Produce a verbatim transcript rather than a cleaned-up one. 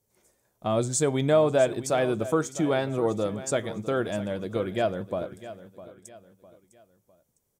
Uh, I was going to say, we know that it's either the first two ends or the second and third end there that go together, but